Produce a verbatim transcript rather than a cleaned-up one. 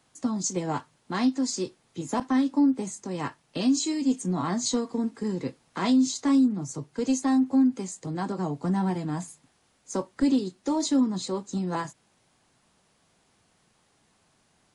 ストン市では毎年ピザパイコンテストや円周率の暗唱コンクール、アインシュタインのそっくりさんコンテストなどが行われます。そっくり一等賞の賞金は